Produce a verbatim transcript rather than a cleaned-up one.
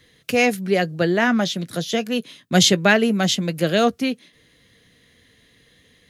כיף, בלי הגבלה, מה שמתחשק לי, מה שבא לי, מה שמגרה אותי.